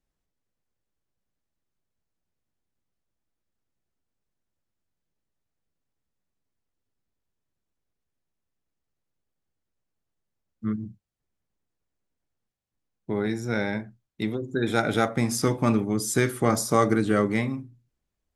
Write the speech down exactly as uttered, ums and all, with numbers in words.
Hum. Pois é. E você já, já pensou quando você for a sogra de alguém?